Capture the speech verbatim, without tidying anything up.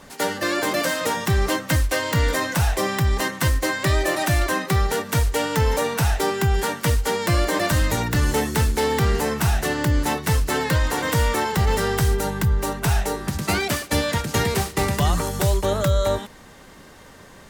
Bak boldum